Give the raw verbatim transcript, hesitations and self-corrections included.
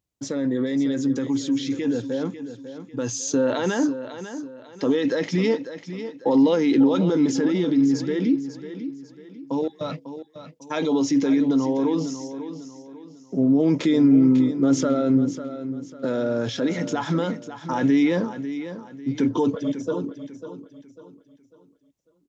مثلا ياباني لازم تاكل سوشي كده، فاهم؟ بس انا طبيعه اكلي والله الوجبه المثاليه بالنسبه لي هو حاجه بسيطه جدا، هو رز وممكن مثلا آه شريحه لحمه عاديه انتركوت مثلا،